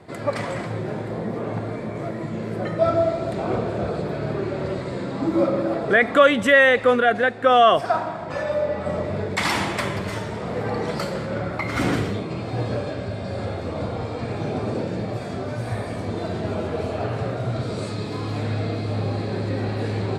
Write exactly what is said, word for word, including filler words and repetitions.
Lekko idzie, Konrad, lekko!